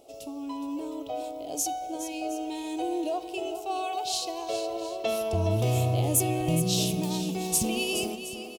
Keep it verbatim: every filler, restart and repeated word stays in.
Torn out, there's a blind man looking for a shaft out. There's a rich man sleeping.